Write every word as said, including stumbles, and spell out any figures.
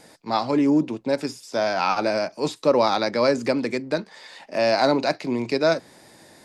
مع هوليوود وتنافس آه، على اوسكار وعلى جوائز جامده جدا. آه، انا متاكد من كده.